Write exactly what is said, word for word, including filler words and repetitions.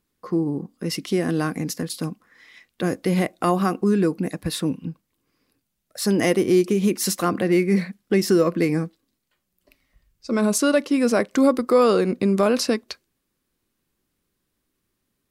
kunne risikere en lang anstaltsdom. Det afhang udelukkende af personen. Sådan er det ikke, helt så stramt er det ikke ridset op længere. Så man har siddet og kigget og sagt, du har begået en, en voldtægt,